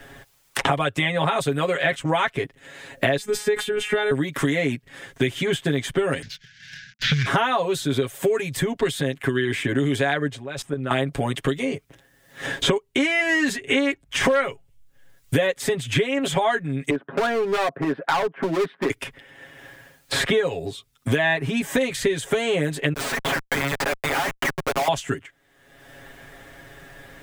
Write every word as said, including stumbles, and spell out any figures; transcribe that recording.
How about Daniel House, another ex-Rocket, as the Sixers try to recreate the Houston experience? House is a forty-two percent career shooter who's averaged less than nine points per game. So is it true that since James Harden is playing up his altruistic skills, that he thinks his fans and the Sixers fans have the I Q of an ostrich?